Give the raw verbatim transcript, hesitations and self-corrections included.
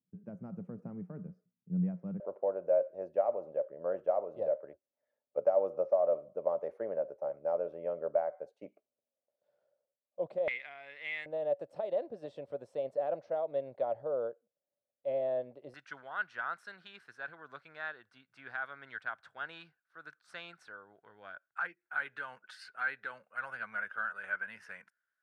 that's not the first time we've heard this. You know, the Athletic reported that his job was in jeopardy. Murray's job was in yeah. jeopardy. But that was the thought of Devontae Freeman at the time. Now there's a younger back that's cheap. Okay, uh, and then at the tight end position for the Saints, Adam Troutman got hurt. And is it Juwan Johnson, Heath? Is that who we're looking at? Do, do you have him in your top twenty for the Saints, or or what? I, I don't. I don't. I don't think I'm going to currently have any Saints.